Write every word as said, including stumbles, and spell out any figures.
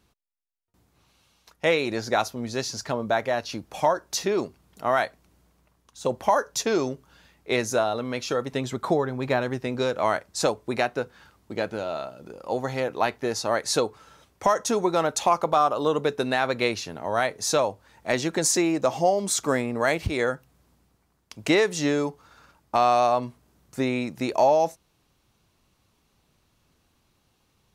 Hey, this is Gospel Musicians coming back at you. Part two. All right. So part two is, uh, let me make sure everything's recording. We got everything good. All right. So we got the, we got the, the overhead like this. All right. So part two, we're going to talk about a little bit the navigation. All right. So as you can see, the home screen right here gives you um, the, the all